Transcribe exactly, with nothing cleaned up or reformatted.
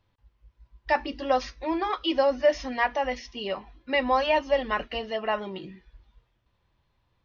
Capítulos uno y dos de Sonata de estío. Memorias del Marqués de Bradomín.